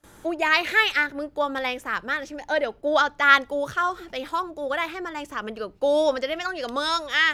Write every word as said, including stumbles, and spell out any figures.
กูย้ายให้อะมึงกลัวแมลงสาบมากใช่ไหมเออเดี๋ยวกูเอาจานกูเข้าไปห้องกูก็ได้ให้แมลงสาบมันอยู่กับกูมันจะได้ไม่ต้องอยู่กับมึงอะ